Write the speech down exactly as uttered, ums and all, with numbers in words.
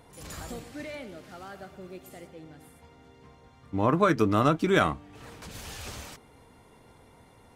マルファイトななキルやん。